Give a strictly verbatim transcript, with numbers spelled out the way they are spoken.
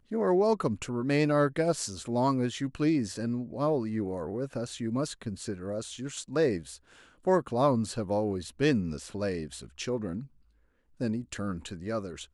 You are welcome to remain our guests as long as you please, and while you are with us, you must consider us your slaves, for clowns have always been the slaves of children." Then he turned to the others.